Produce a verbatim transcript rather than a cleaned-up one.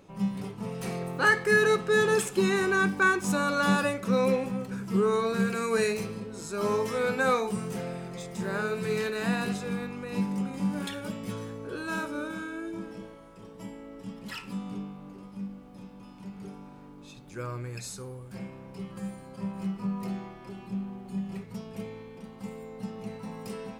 If I could open her skin, I'd find sunlight and clover rolling her waves over and over. She'd drown me in azure and make me her lover. She'd draw me a sword.